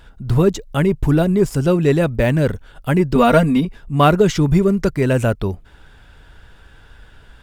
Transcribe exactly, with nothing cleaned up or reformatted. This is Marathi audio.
ध्वज आणि फुलांनी सजवलेल्या बॅनर आणि द्वारांनी मार्ग शोभीवंत केला जातो.